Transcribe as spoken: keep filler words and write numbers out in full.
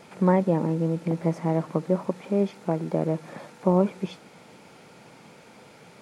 مریم اگه میدونی پسر خوبی، خب چه اشکالی داره؟ باهاش بیشتر